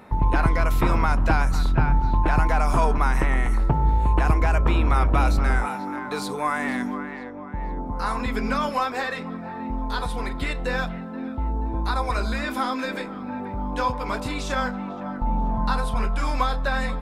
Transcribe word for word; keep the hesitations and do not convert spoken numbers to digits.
Y'all don't gotta feel my thoughts. Y'all don't gotta hold my hand. Y'all don't gotta be my boss now. This is who I am. I don't even know where I'm headed. I just wanna get there. I don't wanna live how I'm living. Dope in my t-shirt. I just wanna do my thing.